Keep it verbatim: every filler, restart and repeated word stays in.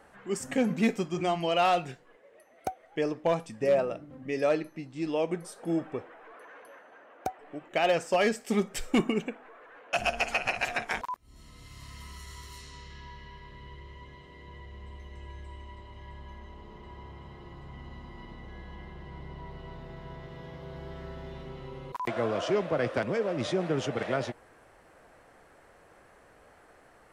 Os cambitos do namorado. Pelo porte dela, melhor ele pedir logo desculpa. O cara é só estrutura. Recaudación para esta nueva edición del Superclásico.